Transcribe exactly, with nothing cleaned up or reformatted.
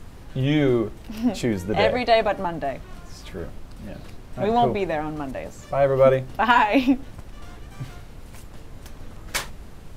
You choose the day. Every day but Monday. It's true. Yeah. We right, won't cool. be there on Mondays. Bye, everybody. Bye.